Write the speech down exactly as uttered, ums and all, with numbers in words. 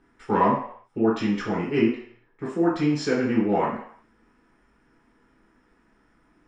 from fourteen twenty-eight to fourteen seventy-one.